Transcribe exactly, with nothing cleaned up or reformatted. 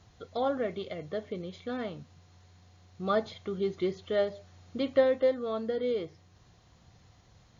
already at the finish line. Much to his distress, the turtle won the race.